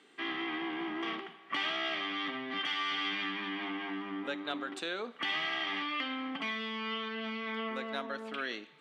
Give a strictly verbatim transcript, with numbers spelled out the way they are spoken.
Lick number two. Lick number three.